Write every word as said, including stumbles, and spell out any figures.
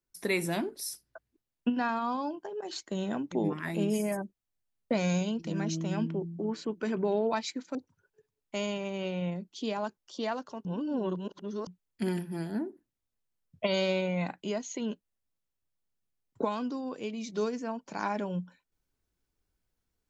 Três anos? Não, tem mais tempo. É, Mais. tem, tem mais tempo. O Hum, Super Bowl, acho que foi é, que ela que ela cantou no, no, no jogo. uhum. É, e assim, quando eles dois entraram